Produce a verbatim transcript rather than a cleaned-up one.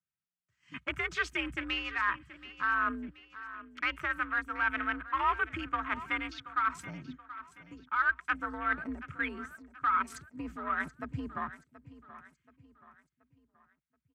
It's interesting to me that um, it says in verse eleven, when all the people had finished crossing, the ark of the Lord and the priests crossed before the people.